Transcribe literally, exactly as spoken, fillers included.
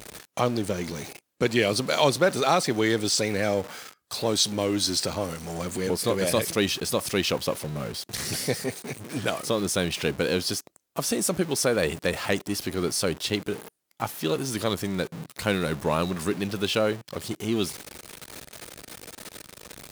Only vaguely. But yeah, I was about, I was about to ask, have we ever seen how close Moe's is to home, or have we? Well, it's not. It's not three. It's not three shops up from Moe's. No, it's not on the same street. But it was just. I've seen some people say they they hate this because it's so cheap, but I feel like this is the kind of thing that Conan O'Brien would have written into the show. Like he, he was.